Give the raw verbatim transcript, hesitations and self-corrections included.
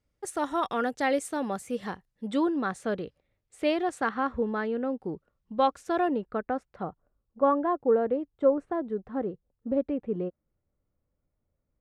ଶହ ଅଣଚାଳିଶ ମସିହା ଜୁନ୍ ମାସରେ ଶେର ଶାହ ହୁମାୟୁନଙ୍କୁ ବକ୍ସର ନିକଟସ୍ଥ ଗଙ୍ଗା କୂଳରେ ଚୌସା ଯୁଦ୍ଧରେ ଭେଟିଥିଲେ ।